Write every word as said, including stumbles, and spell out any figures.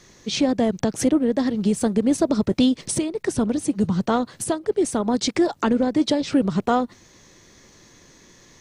විෂයාදායම් තක්සේරු නිලධාරීන්ගේ සංගමේ සභාපති සේනක සමරසිංහ මහතා, සංගමේ සමාජික අනුරාධ ජයශ්‍රී මහතා,